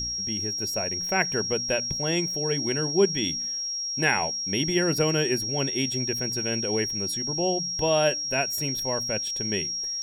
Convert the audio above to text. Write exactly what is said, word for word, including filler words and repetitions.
be his deciding factor, but that playing for a winner would be. Now, maybe Arizona is one aging defensive end away from the Super Bowl, but that seems far-fetched to me.